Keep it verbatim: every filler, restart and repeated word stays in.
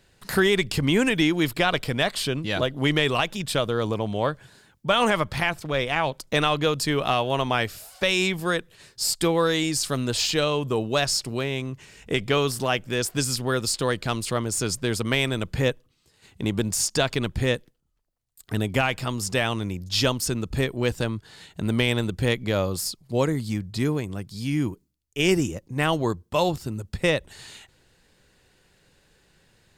created community. We've got a connection. Yeah. Like we may like each other a little more, but I don't have a pathway out. And I'll go to uh, one of my favorite stories from the show, The West Wing. It goes like this. This is where the story comes from. It says there's a man in a pit, and he'd been stuck in a pit, and a guy comes down, and he jumps in the pit with him, and the man in the pit goes, "What are you doing? Like, you idiot. Now we're both in the pit."